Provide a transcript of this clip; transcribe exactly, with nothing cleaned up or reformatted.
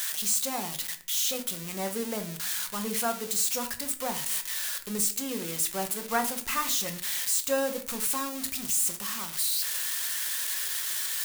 He stared, shaking in every limb, while he felt the destructive breath, the mysterious breath, the breath of passion, stir the profound peace of the house.